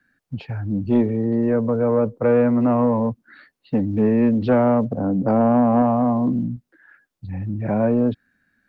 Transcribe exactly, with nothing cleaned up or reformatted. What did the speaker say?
Janjiviya Bhagavat Premano Shimbija Pradam Janyaya